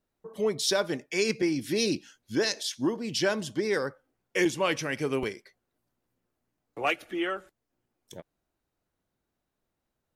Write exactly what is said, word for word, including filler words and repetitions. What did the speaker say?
point seven A B V. This Ruby Gems beer is my drink of the week. I liked beer.